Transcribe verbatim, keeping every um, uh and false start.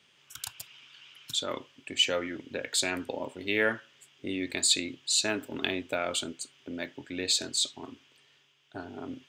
So to show you the example over here, here you can see sent on eight thousand, the MacBook listens on um,